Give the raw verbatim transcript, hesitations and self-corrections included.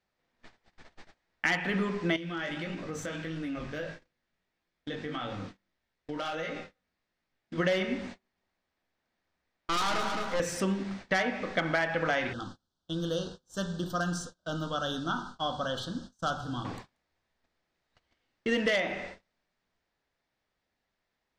attribute name ആയിരിക്കും റിസൾട്ടിൽ നിങ്ങൾക്ക് ലഭ്യമാകുന്നത്. കൂടാതെ ഇവിടെയും ആറും എസും ടൈപ്പ് കമ്പാറ്റബിൾ ആയിരിക്കണം എങ്കിലേ സെറ്റ് ഡിഫറൻസ് എന്ന് പറയുന്ന ഓപ്പറേഷൻ സാധ്യമാകും. ഇതിന്റെ